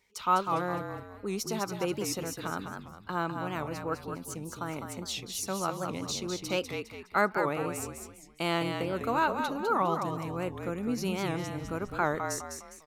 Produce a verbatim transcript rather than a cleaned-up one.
toddler. We used to have a babysitter come um, when I was working and seeing clients, and she was so lovely. And she would take our boys, and they would go out into the world, and they would go to museums, and they would go to parks.